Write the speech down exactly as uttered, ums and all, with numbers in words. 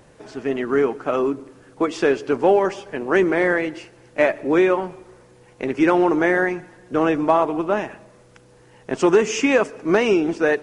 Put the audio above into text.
of any real code, which says divorce and remarriage at will. And if you don't want to marry, don't even bother with that. And so this shift means that